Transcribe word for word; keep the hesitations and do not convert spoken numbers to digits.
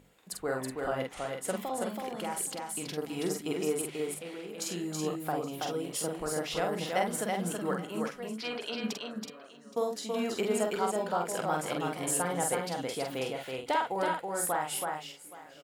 It's where we put, put some full guest, guest interviews. It is, it is a way to, to financially support our show. And if that is something that you are interested in, in able to do, it is a couple bucks a month, and you can sign up at t t f a dot org slash